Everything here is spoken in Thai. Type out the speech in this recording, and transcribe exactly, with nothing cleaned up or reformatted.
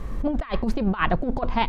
มึงจ่ายกูสิบบาทแล้วกูกดแฮะ